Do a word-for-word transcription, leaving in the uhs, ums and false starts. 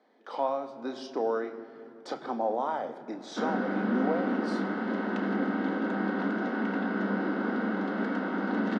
caused this story to come alive in so many new ways.